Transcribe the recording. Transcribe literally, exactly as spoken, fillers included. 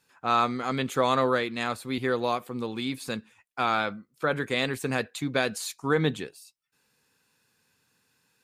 Um, I'm in Toronto right now, so we hear a lot from the Leafs, and uh, Frederik Andersen had two bad scrimmages.